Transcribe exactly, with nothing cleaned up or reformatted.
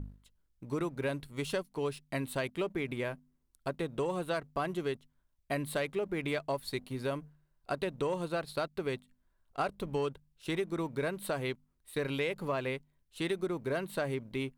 Guru Granth ਵਿਸ਼ਵਕੋਸ਼ encyclopedia ਅਤੇ ਦੋ ਹਜ਼ਾਰ ਪੰਜ ਵਿੱਚ ਐਨਸਾਈਕਲੋਪੀਡੀਆ ਆਫ ਸਿੱਖਇਜ਼ਮ ਅਤੇ ਦੋ ਹਜ਼ਾਰ ਸੱਤ ਵਿੱਚ ਅਰਥਬੋਧ ਸ੍ਰੀ ਗੁਰੂ ਗ੍ਰੰਥ ਸਾਹਿਬ ਸਿਰਲੇਖ ਵਾਲੇ ਸ੍ਰੀ ਗੁਰੂ ਗ੍ਰੰਥ ਸਾਹਿਬ ਦੀ